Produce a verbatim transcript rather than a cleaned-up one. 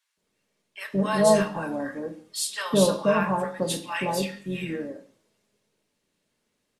It was, was however, still so hot from its flight through the air.